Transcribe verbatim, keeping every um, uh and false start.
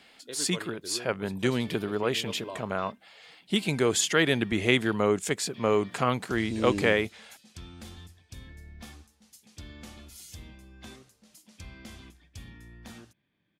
secrets have been doing to the relationship come out, he can go straight into behavior mode, fix-it mode, concrete, mm. okay.